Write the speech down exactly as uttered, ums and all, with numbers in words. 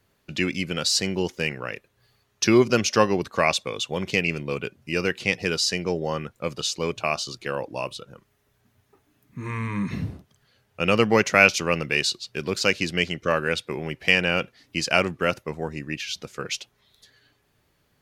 to do even a single thing right. Two of them struggle with crossbows. One can't even load it. The other can't hit a single one of the slow tosses Geralt lobs at him. Hmm. Another boy tries to run the bases. It looks like he's making progress, but when we pan out, he's out of breath before he reaches the first.